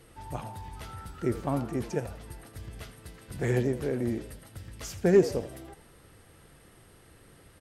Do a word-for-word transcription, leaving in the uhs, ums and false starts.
Wow, they found it uh, very, very special.